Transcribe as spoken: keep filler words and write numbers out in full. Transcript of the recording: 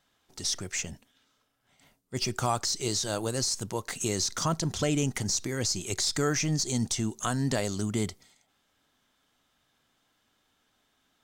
description. Richard Cox is uh, with us. The book is Contemplating Conspiracy, Excursions into Undiluted